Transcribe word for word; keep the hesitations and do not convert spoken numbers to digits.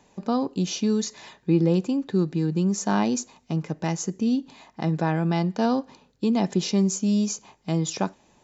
issues relating to building size and capacity, environmental inefficiencies, and structural